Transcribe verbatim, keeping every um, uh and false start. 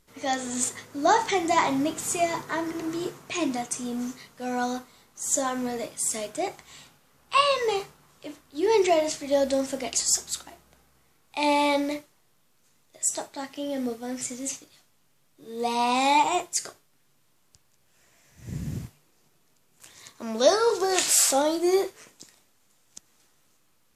Because Love Panda and next year I'm going to be Panda Team Girl. So I'm really excited. And if you enjoyed this video, don't forget to subscribe. And let's stop talking and move on to this video. Let's go. I'm a little bit excited.